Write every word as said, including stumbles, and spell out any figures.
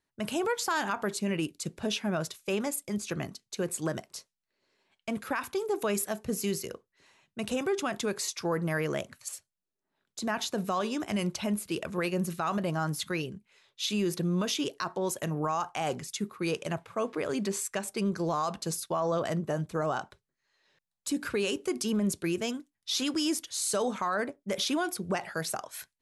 McCambridge saw an opportunity to push her most famous instrument to its limit. In crafting the voice of Pazuzu, McCambridge went to extraordinary lengths. To match the volume and intensity of Reagan's vomiting on screen, she used mushy apples and raw eggs to create an appropriately disgusting glob to swallow and then throw up. To create the demon's breathing, she wheezed so hard that she once wet herself.